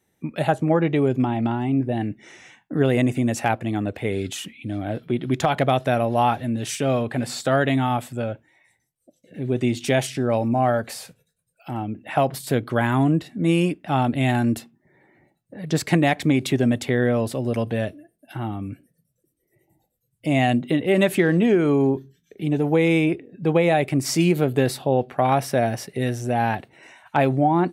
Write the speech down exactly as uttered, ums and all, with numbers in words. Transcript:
it has more to do with my mind than really anything that's happening on the page. You know, we we talk about that a lot in this show, kind of starting off the with these gestural marks um, helps to ground me um, and just connect me to the materials a little bit. Um, and, and and if you're new, you know, the way the way I conceive of this whole process is that I want